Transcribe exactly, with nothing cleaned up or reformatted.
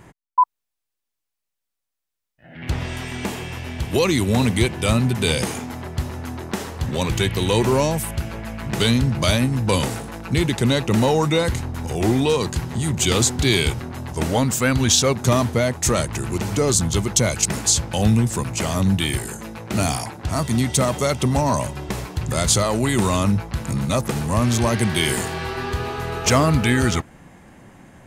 What do you want to get done today? Want to take the loader off? Bing, bang, boom. Need to connect a mower deck? Oh look, you just did. The One Family Subcompact Tractor with dozens of attachments, only from John Deere. Now, how can you top that tomorrow? That's how we run, and nothing runs like a Deere. John Deere is a